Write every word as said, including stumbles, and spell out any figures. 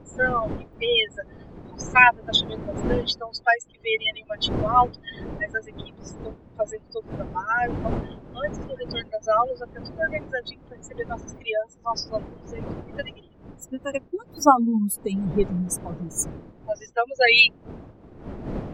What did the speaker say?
limpeza, roçada, está chovendo bastante, então os pais que verem ali um ativo alto, mas as equipes estão fazendo todo o trabalho. Então, antes do retorno das aulas, já está tudo organizadinho para receber nossas crianças, nossos alunos aí com muita alegria. Secretária, quantos alunos tem em rede municipal de ensino? Nós estamos aí